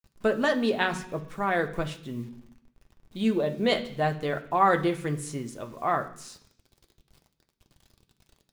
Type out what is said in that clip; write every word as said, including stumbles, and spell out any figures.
But let me ask a prior question. Do you admit that there are differences of arts?